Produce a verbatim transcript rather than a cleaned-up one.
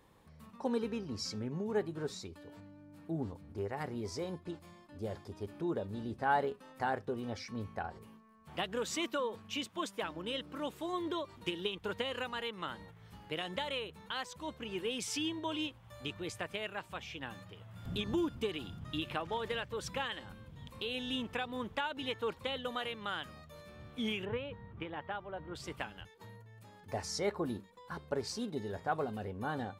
come le bellissime mura di Grosseto, uno dei rari esempi di architettura militare tardo-rinascimentale. Da Grosseto ci spostiamo nel profondo dell'entroterra maremmano per andare a scoprire i simboli di questa terra affascinante. I butteri, i cowboy della Toscana e l'intramontabile tortello maremmano, il re della tavola grossetana. Da secoli, a presidio della tavola maremmana,